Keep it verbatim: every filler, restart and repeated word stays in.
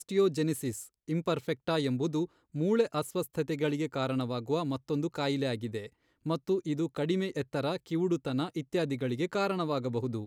ಆಸ್ಟಿಯೋಜೆನಿಸಿಸ್ ಇಂಪರ್ಫೆಕ್ಟಾ ಎಂಬುದು ಮೂಳೆ ಅಸ್ವಸ್ಥತೆಗಳಿಗೆ ಕಾರಣವಾಗುವ ಮತ್ತೊಂದು ಕಾಯಿಲೆ ಆಗಿದೆ ಮತ್ತು ಇದು ಕಡಿಮೆ ಎತ್ತರ, ಕಿವುಡುತನ ಇತ್ಯಾದಿಗಳಿಗೆ ಕಾರಣವಾಗಬಹುದು.